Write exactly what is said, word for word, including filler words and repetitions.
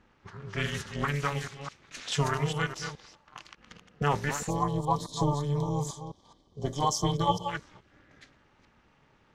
the window to remove it. Now, before you want to remove the glass window,